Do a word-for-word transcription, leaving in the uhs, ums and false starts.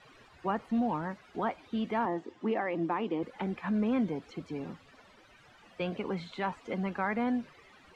What's more, what he does, we are invited and commanded to do. Think it was just in the garden?